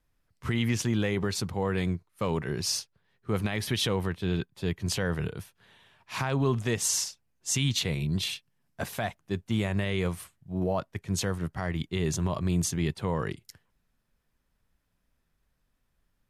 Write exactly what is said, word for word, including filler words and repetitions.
previously Labour supporting voters who have now switched over to, to Conservative, how will this sea change affect the D N A of what the Conservative Party is and what it means to be a Tory?